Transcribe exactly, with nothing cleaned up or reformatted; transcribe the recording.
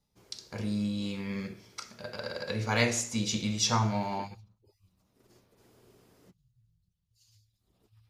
ri, eh, rifaresti, ci- diciamo...